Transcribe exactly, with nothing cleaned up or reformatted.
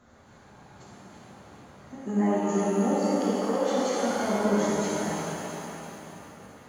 найди музыки кошечка хорошечка